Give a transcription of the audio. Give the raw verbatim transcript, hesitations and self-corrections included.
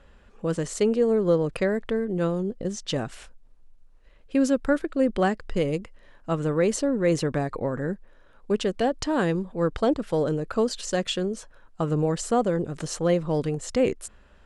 was a singular little character known as Jeff. He was a perfectly black pig of the racer razorback order, which at that time were plentiful in the coast sections of the more southern of the slaveholding states.